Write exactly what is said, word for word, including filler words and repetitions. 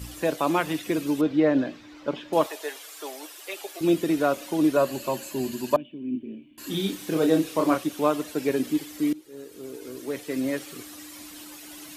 certo, à margem esquerda do Guadiana, a resposta em termos de saúde, em complementaridade com a Unidade Local de Saúde do Baixo Alentejo e trabalhando de forma articulada para garantir que uh, uh, o S N S